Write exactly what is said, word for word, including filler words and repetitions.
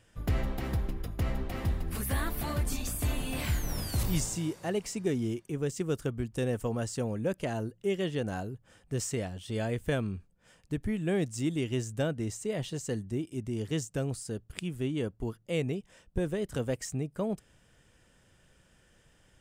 Vos infos d'ici. Ici Alexis Goyer et voici votre bulletin d'information locale et régionale de C H G A F M. Depuis lundi, les résidents des C H S L D et des résidences privées pour aînés peuvent être vaccinés contre